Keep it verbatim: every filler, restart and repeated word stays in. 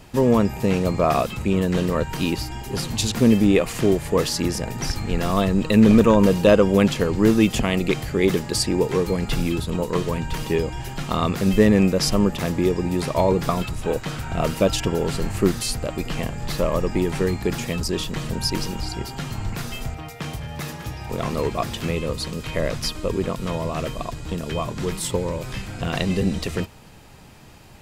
Number one thing about being in the Northeast is just going to be a full four seasons, you know, and in the middle, in the dead of winter, really trying to get creative to see what we're going to use and what we're going to do. Um, and then in the summertime, be able to use all the bountiful uh, vegetables and fruits that we can. So it'll be a very good transition from season to season. We all know about tomatoes and carrots, but we don't know a lot about, you know, wildwood sorrel uh, and then different